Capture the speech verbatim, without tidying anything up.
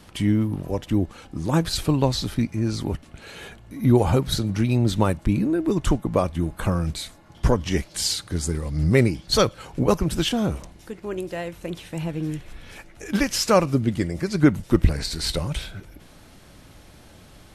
you, what your life's philosophy is, what your hopes and dreams might be, and then we'll talk about your current projects, because there are many. So, welcome to the show. Good morning, Dave. Thank you for having me. Let's start at the beginning. It's a good good place to start.